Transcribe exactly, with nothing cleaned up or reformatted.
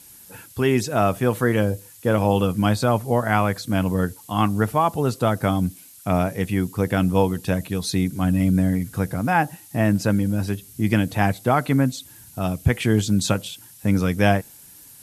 please uh, feel free to get a hold of myself or Alex Mandelberg on Riffopolis dot com. Uh, if you click on Vulgar Tech, you'll see my name there. You can click on that and send me a message. You can attach documents, uh, pictures, and such things like that.